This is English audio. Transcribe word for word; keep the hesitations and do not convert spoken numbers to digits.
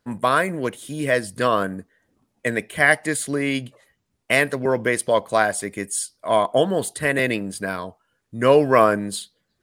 combine what he has done in the Cactus League and the World Baseball Classic, it's uh, almost ten innings now, no runs,